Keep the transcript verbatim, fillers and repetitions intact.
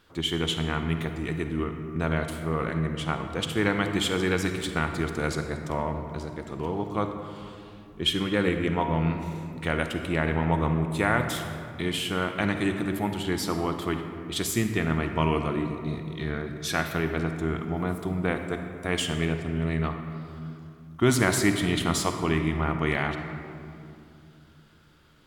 És édesanyám minket így egyedül nevelt föl, engem is három testvéremet, és ezért ez egy kicsit átírta ezeket a, ezeket a dolgokat. És én úgy eléggé magam kellett, hogy kijárjam a magam útját, és ennek egyébként egy fontos része volt, hogy, és ez szintén nem egy baloldali sáv felé vezető momentum, de, de teljesen véletlenül én a Közgár Széchenyi és már szakkollégiumába járt.